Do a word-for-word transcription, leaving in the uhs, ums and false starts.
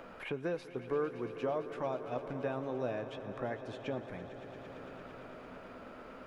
After this, the bird would jog trot up and down the ledge and practice jumping.